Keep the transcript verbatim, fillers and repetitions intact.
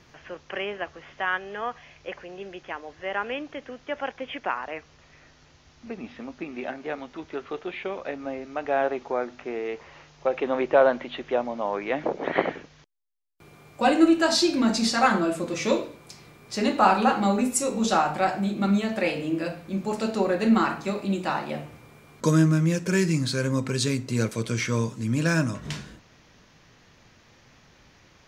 sorpresa quest'anno e quindi invitiamo veramente tutti a partecipare. Benissimo, quindi andiamo tutti al Photoshow e magari qualche, qualche novità la anticipiamo noi. Eh? Quali novità Sigma ci saranno al Photoshow? Ce ne parla Maurizio Bosatra di Mamiya Trading, importatore del marchio in Italia. Come Mamiya Trading saremo presenti al Photoshow di Milano